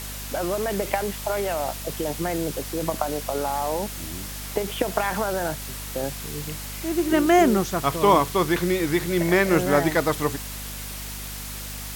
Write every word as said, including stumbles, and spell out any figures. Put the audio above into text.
εγώ με δεκάμισι χρόνια εκλεγμένη με τον κύριο Παπα-Νικολάου, mm. τέτοιο πράγμα δεν αφήνει. Έδειχνε μένος αυτό. Αυτό, αυτό δείχνει, δείχνει μένος, δηλαδή καταστροφή.